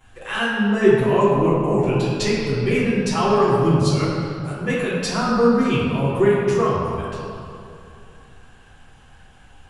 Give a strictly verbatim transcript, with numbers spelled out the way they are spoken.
and my dog were ordered to take the Maiden Tower of Windsor and make a tambourine or great drum.